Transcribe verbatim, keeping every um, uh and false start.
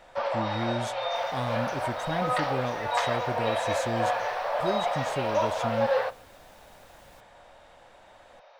you use. Um, if you're trying to figure out what sarcoidosis is, please consider listening.